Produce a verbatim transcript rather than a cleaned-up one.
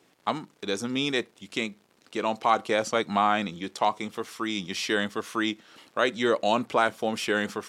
I'm. It doesn't mean that you can't get on podcasts like mine and you're talking for free and you're sharing for free, right? You're on platform sharing for